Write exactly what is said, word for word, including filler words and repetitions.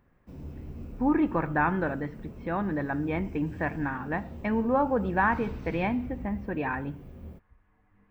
Pur ricordando la descrizione dell'ambiente infernale, è un luogo di varie esperienze sensoriali.